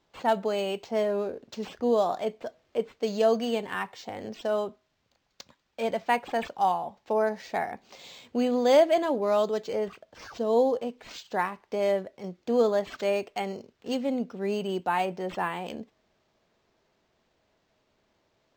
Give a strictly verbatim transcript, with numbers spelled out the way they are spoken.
subway to to school. It's it's the yogi in action. So it affects us all, for sure. We live in a world which is so extractive and dualistic and even greedy by design.